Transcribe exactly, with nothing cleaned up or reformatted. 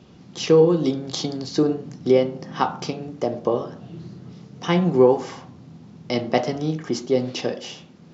Cheo Lim Chin Sun Lian Hup Keng Temple Pine Grove and Bethany Christian Church